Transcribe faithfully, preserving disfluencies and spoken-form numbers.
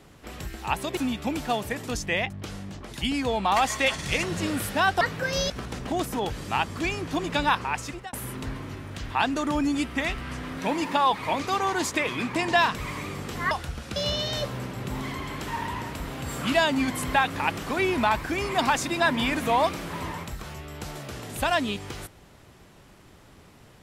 遊びにトミカをセットしてキーを回してエンジンスタート。コースをマックイーントミカが走り出す。ハンドルを握ってトミカをコントロールして運転だ。ミラーに映ったかっこいいマックイーンの走りが見えるぞ。さらに